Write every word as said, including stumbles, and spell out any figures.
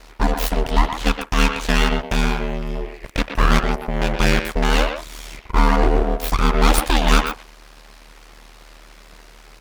Und zum Glück hat er schon ähm, gearbeitet mit Daphne und äh, möchte jetzt